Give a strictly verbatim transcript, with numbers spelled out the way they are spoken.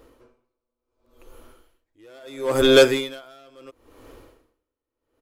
يا أيها الذين آمنوا